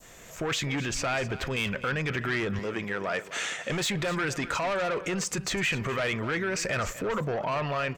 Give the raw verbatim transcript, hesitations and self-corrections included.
forcing you to decide between earning a degree and living your life. M S U Denver is the Colorado institution providing rigorous and affordable online